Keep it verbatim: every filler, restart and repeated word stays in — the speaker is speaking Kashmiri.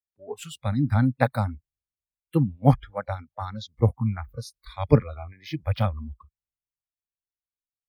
بہٕ اوسُس پنٕنۍ دند ٹکان تہٕ مۄٹھ وٹان پانس برونٛہہ کُن نفرس تھاپٕر لگاونہٕ نش بچاونہٕ مۄکھٕ۔